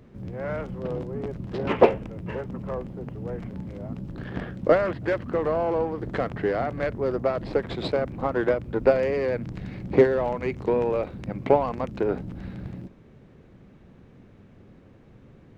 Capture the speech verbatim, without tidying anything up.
Yes, well, we have been in a difficult situation here. Well, it's difficult all over the country. I met with about six or seven hundred of them today, and here on equal uh, employment. Uh,